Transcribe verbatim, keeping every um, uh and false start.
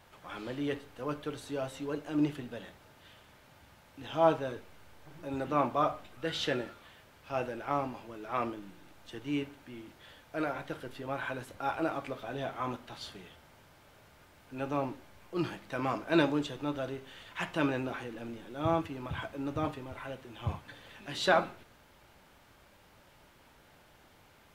وعملية التوتر السياسي والأمني في البلد. لهذا النظام دشن هذا العام هو العام الجديد ب أنا أعتقد في مرحلة أنا أطلق عليها عام التصفية. النظام انهك تماما، أنا بوجهة نظري حتى من الناحية الأمنية الآن في مرحلة النظام في مرحلة انهاك. الشعب